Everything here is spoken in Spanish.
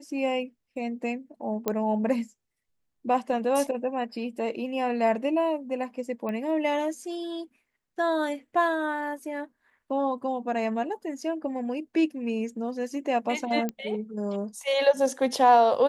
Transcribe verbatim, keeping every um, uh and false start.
sí hay gente, o pero hombres, bastante, bastante machistas, y ni hablar de, la, de las que se ponen a hablar así, todo despacio, como, como para llamar la atención, como muy pick me, no sé si te ha Sí, sí, pasado a sí. ti, no. Sí, los he escuchado.